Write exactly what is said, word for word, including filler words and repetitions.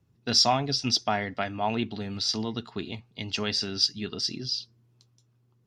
The song is inspired by Molly Bloom's soliloquy in Joyce's "Ulysses".